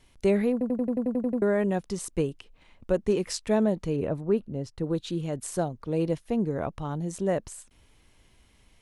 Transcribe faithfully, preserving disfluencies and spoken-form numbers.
There he were enough to speak, but the extremity of weakness to which he had sunk laid a finger upon his lips.